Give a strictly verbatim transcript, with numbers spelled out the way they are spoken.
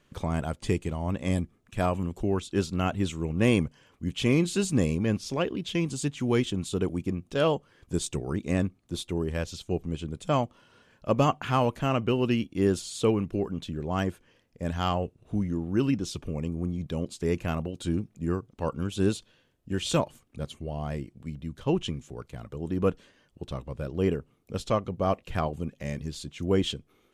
client I've taken on, and Calvin, of course, is not his real name. We've changed his name and slightly changed the situation so that we can tell this story, and the story has his full permission to tell, about how accountability is so important to your life and how who you're really disappointing when you don't stay accountable to your partners is yourself. That's why we do coaching for accountability, but we'll talk about that later. Let's talk about Calvin and his situation.